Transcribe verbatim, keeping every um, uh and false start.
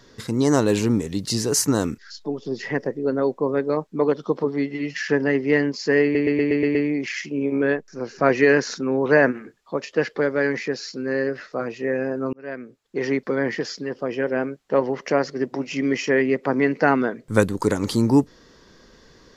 nie należy mylić ze snem. Z punktu widzenia takiego naukowego mogę tylko powiedzieć, że najwięcej śnimy w fazie snu R E M, choć też pojawiają się sny w fazie non-R E M. Jeżeli pojawiają się sny w fazie R E M, to wówczas, gdy budzimy się, je pamiętamy. Według rankingu